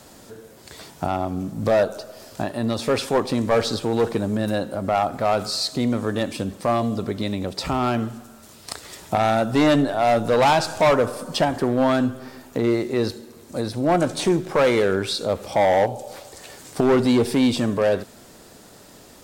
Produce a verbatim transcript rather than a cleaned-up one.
Um, but in those first fourteen verses, we'll look in a minute about God's scheme of redemption from the beginning of time. Uh, then uh, the last part of chapter one is, is one of two prayers of Paul for the Ephesian brethren.